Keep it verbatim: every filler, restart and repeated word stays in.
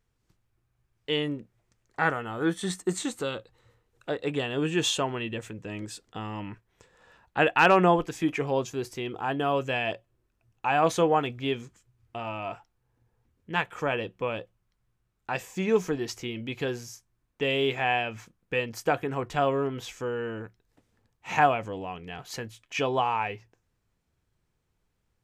and I don't know. It was just it's just a, a again. It was just so many different things. Um, I I don't know what the future holds for this team. I know that I also want to give uh, not credit, but I feel for this team because they have been stuck in hotel rooms for however long now, since July